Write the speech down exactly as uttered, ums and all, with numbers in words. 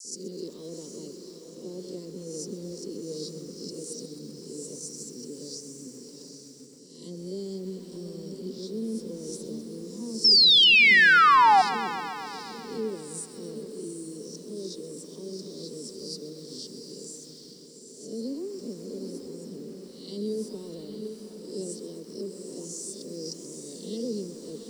See all that like all driving similar situations based on this situation. And then uh, an ordinance was that you have to anyway, uh, the intelligence, all intelligence was really happy because so I was like, okay, I'm gonna call him. And your father was like the best storyteller. And I don't even like